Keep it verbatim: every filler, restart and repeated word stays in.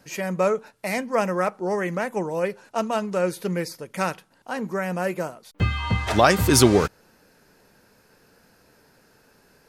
DeChambeau and runner-up Rory McIlroy among those to miss the cut. I'm Graham Agars. Life is a work.